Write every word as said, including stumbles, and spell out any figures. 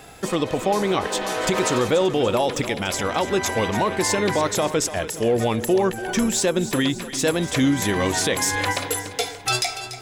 For the performing arts. Tickets are available at all Ticketmaster outlets or the Marcus Center box office at four one four, two seven three, seven two zero six.